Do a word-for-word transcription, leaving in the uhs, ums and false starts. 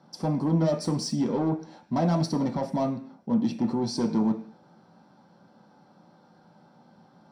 Vom Gründer zum C E O. Mein Name ist Dominik Hoffmann und ich begrüße dort